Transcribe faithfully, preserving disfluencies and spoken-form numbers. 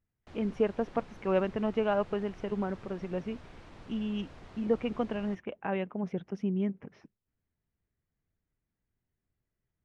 en ciertas partes que obviamente no ha llegado pues el ser humano, por decirlo así, y, y lo que encontraron es que habían como ciertos cimientos.